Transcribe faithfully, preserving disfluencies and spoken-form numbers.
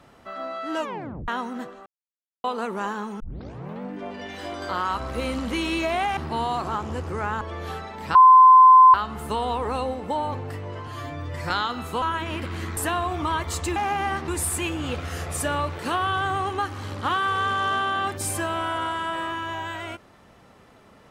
Look down, all around, up in the air or on the ground. Come for a walk, come find so much to see, so come outside.